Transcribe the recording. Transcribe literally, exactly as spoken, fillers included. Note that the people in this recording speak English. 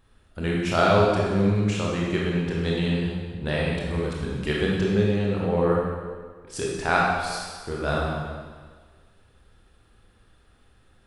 A new child to whom shall be given dominion, nay, to whom has been given dominion, or is it taps for them?